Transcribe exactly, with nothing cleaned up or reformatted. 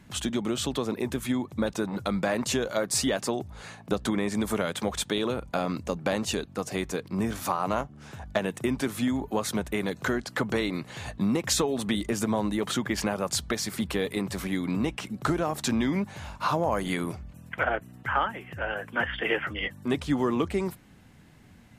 Studio Brussel. Het was een interview met een, een bandje uit Seattle dat toen eens in de Vooruit mocht spelen. Um, dat bandje dat heette Nirvana. En het interview was met ene Kurt Cobain. Nick Soulsby is de man die op zoek is naar dat specifieke interview. Nick, good afternoon. How are you? Uh, hi, uh, nice to hear from you. Nick, you were looking